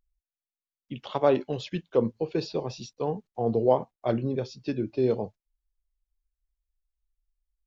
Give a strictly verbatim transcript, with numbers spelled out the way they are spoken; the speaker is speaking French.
Il travaille ensuite comme professeur assistant en droit à l'université de Téhéran.